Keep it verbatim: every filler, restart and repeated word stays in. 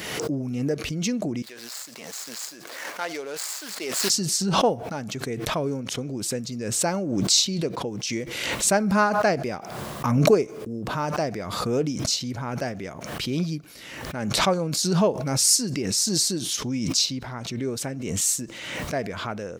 五年的平均股利就是 四点四四。 那有了 四点四四 之后，那你就可以套用存股生金的三五七的口诀， 百分之三 代表昂贵， 百分之五 代表合理， 百分之七 代表便宜。那你套用之后，那 四点四四 除以 百分之七 就 六十三点四， 代表它的